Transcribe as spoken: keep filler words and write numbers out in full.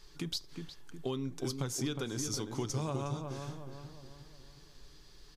gibst und es passiert, dann ist es so kurz.